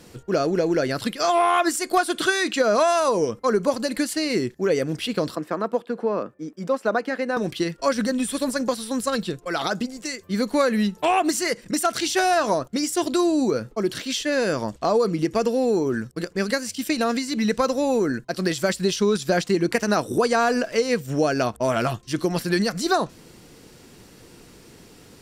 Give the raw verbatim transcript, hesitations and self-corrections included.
Oula, oula, oula, il y a un truc. Oh, mais c'est quoi ce truc? Oh, oh, le bordel que c'est. Oula, il y a mon pied qui est en train de faire n'importe quoi. Il, il danse la Macarena, mon pied. Oh, je gagne du soixante-cinq par soixante-cinq. Oh, la rapidité. Il veut quoi, lui? Oh, mais c'est mais c'est un tricheur. Mais il sort d'où? Oh, le tricheur. Ah ouais, mais il est pas drôle. Regarde, mais regardez ce qu'il fait, il est invisible, il est pas drôle. Attendez, je vais acheter des choses. Je vais acheter le katana royal. Et voilà. Oh là là, je commence à devenir divin.